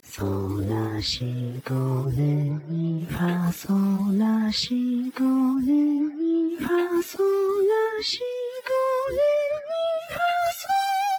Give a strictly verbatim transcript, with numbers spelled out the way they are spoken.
ソラシドレミファソラシドレミファソラシドレミファソ